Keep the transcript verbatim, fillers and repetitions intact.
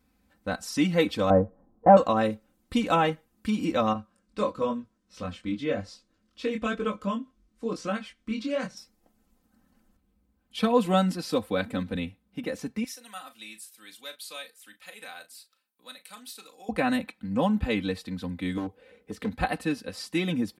That's C-H-I-L-I-P-I-P-E-R dot com slash BGS. chilipiper.com forward slash BGS. Charles runs a software company. He gets a decent amount of leads through his website, through paid ads, but when it comes to the organic, non-paid listings on Google, his competitors are stealing his